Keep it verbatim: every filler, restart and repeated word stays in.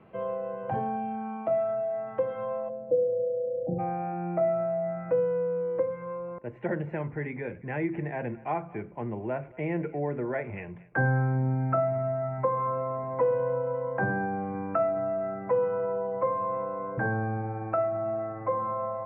That's starting to sound pretty good. Now you can add an octave on the left and or the right hand.